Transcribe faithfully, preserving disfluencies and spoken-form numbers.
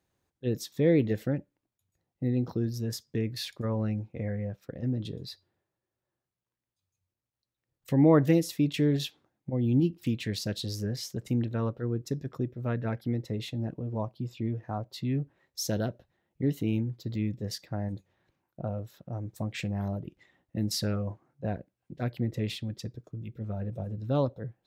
It's very different. It includes this big scrolling area for images. For more advanced features, more unique features such as this, the theme developer would typically provide documentation that would walk you through how to set up your theme to do this kind of um, functionality. And so that documentation would typically be provided by the developer.